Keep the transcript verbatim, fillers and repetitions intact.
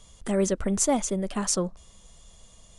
There is a princess in the castle.